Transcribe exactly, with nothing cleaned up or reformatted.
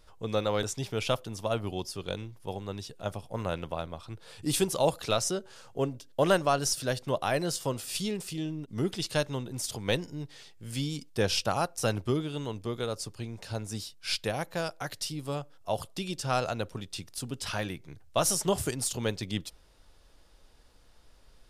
und dann aber es nicht mehr schafft, ins Wahlbüro zu rennen, warum dann nicht einfach online eine Wahl machen? Ich finde es auch klasse und Online-Wahl ist vielleicht nur eines von vielen, vielen Möglichkeiten und Instrumenten, wie der Staat seine Bürgerinnen und Bürger dazu bringen kann, sich stärker, aktiver, auch digital an der Politik zu beteiligen. Was es noch für Instrumente gibt,